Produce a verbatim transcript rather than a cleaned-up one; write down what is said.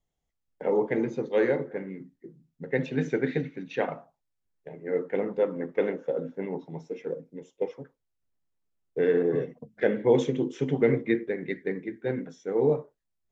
هو كان لسه صغير، كان ما كانش لسه دخل في الشعب. يعني هو الكلام ده بنتكلم في ألفين وخمستاشر ألفين وستاشر. آه، كان هو صوته صوته جامد جدا جدا جدا، بس هو